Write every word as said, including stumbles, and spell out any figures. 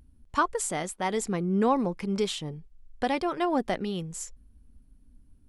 Papa says that is my normal condition, but I don't know what that means.